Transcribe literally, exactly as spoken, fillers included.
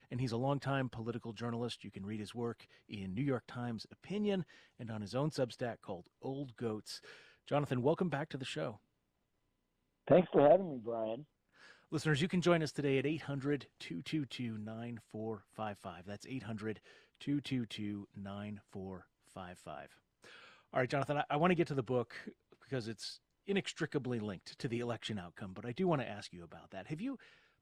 and he's a longtime political journalist. You can read his work in New York Times Opinion and on his own Substack called Old Goats. Jonathan, welcome back to the show. Thanks for having me, Brian. Listeners, you can join us today at eight hundred, two two two, nine four five five. That's eight hundred, two two two, nine four five five. All right, Jonathan, I, I want to get to the book because it's inextricably linked to the election outcome, but I do want to ask you about that. Have you